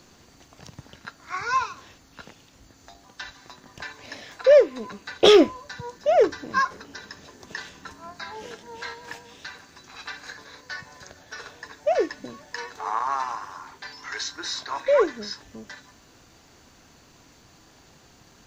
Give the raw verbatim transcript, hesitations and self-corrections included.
Ah, Christmas stockings.